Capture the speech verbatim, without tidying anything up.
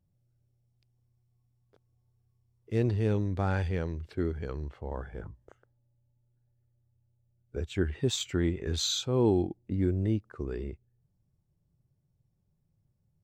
In Him, by Him, through Him, for Him. That your history is so uniquely